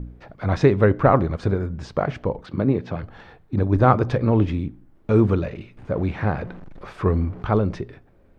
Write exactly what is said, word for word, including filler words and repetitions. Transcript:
And I say it very proudly, and I've said it at the dispatch box many a time, you know, without the technology overlay that we had from Palantir,